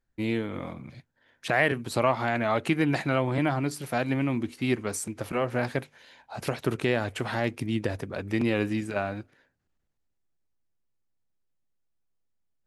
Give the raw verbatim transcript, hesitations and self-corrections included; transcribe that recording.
دي مش عارف بصراحة يعني. أكيد إن إحنا لو هنا هنصرف أقل منهم بكتير، بس أنت في الأول وفي الآخر هتروح تركيا، هتشوف حاجات جديدة، هتبقى الدنيا لذيذة.